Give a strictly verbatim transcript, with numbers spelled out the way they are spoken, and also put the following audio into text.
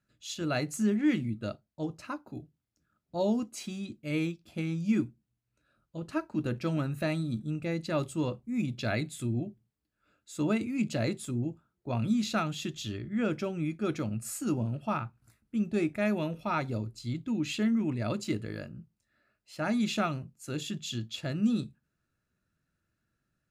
是来自日语的 otaku，O T A K U。otaku 的中文翻译应该叫做御宅族。所谓御宅族，广义上是指热衷于各种次文化，并对该文化有极度深入了解的人。狭义上则是指沉溺